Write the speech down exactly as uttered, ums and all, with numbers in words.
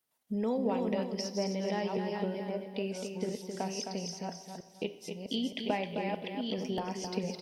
No wonder this vanilla yogurt tastes disgusting. Its eat by date was last year.